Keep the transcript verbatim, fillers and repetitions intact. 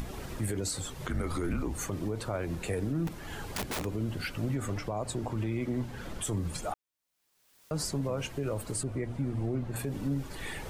wie wir das generell von Urteilen kennen. Eine berühmte Studie von Schwarz und Kollegen zum zum Beispiel auf das subjektive Wohlbefinden.